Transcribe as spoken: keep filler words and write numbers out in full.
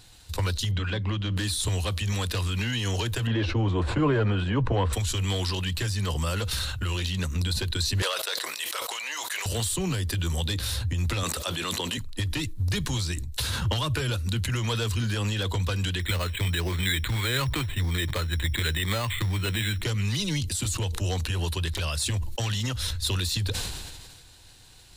informatiques de l'Agglo de B sont rapidement intervenus et ont rétabli les choses au fur et à mesure pour un fonctionnement aujourd'hui quasi normal. L'origine de cette cyberattaque n'est pas connue, aucune rançon n'a été demandée. Une plainte a bien entendu été déposée. En rappel, depuis le mois d'avril dernier, la campagne de déclaration des revenus est ouverte. Si vous n'avez pas effectué la démarche, vous avez jusqu'à minuit ce soir pour remplir votre déclaration en ligne sur le site